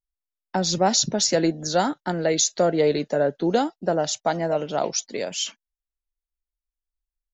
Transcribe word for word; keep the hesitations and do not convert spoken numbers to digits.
Es va especialitzar en la història i literatura de l'Espanya dels Àustries.